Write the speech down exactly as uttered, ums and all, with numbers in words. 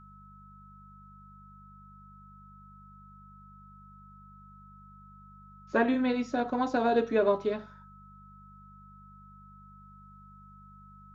Salut Mélissa, comment ça va depuis avant-hier?